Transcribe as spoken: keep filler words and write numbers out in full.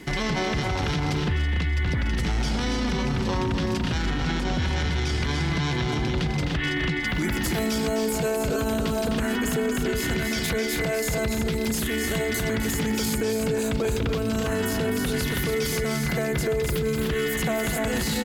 With one lights up just before the sun cracks over the rooftops.